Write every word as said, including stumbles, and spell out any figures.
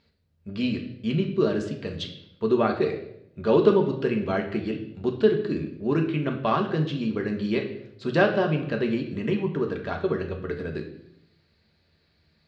கீர் இனிப்பு அரிசி கஞ்சி. பொதுவாக கௌதம புத்தரின் வாழ்க்கையில் புத்தருக்கு ஒரு கிண்ணம் பால் கஞ்சியை வழங்கிய சுஜாதாவின் கதையை நினைவூட்டுவதற்காக வழங்கப்படுகிறது.